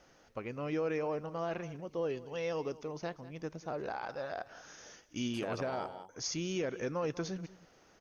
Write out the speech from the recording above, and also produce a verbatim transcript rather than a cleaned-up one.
para que no llore hoy, no me agarres mi moto de nuevo, que tú no sabes con quién te estás hablando. Y, claro. o sea, sí, no, entonces